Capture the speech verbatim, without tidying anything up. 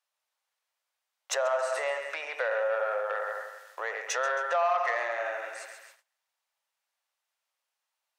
Justin Bieber, Richard Dawkins.